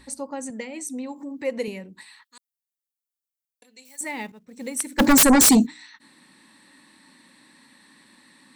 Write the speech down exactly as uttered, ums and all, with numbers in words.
gastou quase dez mil com um pedreiro. De reserva, porque daí você fica pensando assim,